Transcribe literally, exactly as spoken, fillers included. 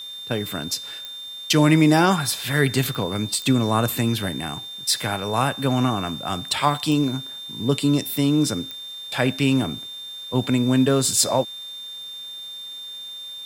Tell your friends. Joining me now is very difficult. I'm doing a lot of things right now. It's got a lot going on. I'm, I'm talking, looking at things, I'm typing, I'm opening windows. It's all